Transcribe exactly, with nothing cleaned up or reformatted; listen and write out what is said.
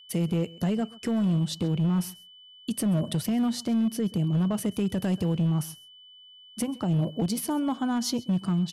生で大学教員をしております。いつも女性の視点について学ばせていただいております。前回のおじさんの話に関し